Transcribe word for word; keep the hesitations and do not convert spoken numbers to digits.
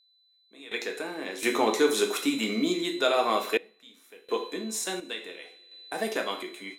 Mais avec le temps, ce vieux compte-là vous a coûté des milliers de dollars en frais, puis vous ne faites pas une scène d'intérêt. Avec la banque Q,